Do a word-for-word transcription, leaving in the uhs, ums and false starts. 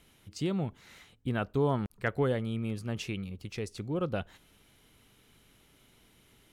тему и на то, какое они имеют значение, эти части города.